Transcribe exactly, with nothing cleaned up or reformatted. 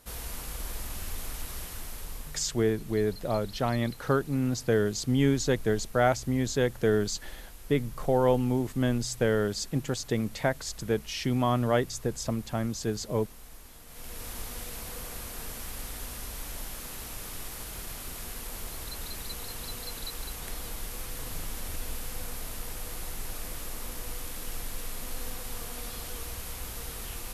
with with uh, giant curtains. There's music, there's brass music, there's big choral movements, there's interesting text that Schumann writes that sometimes is open.